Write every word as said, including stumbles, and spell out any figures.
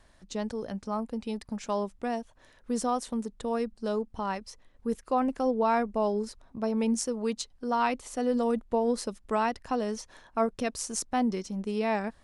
Gentle and long continued control of breath results from the toy blowpipes with conical wire balls by means of which light celluloid balls of bright colors are kept suspended in the air